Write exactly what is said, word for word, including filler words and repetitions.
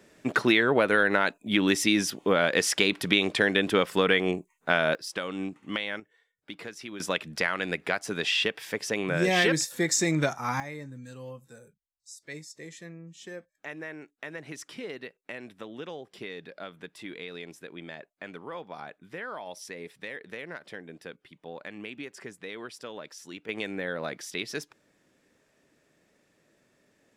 Clear whether or not Ulysses uh, escaped being turned into a floating uh, stone man because he was like down in the guts of the ship fixing the yeah, ship. He was fixing the eye in the middle of the space station ship. And then and then his kid and the little kid of the two aliens that we met and the robot, they're all safe. They're they're not turned into people. And maybe it's because they were still like sleeping in their like stasis.